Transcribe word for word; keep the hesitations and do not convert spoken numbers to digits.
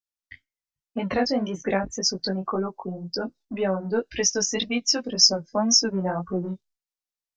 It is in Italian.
Entrato in disgrazia sotto Niccolò quinto, Biondo prestò servizio presso Alfonso di Napoli.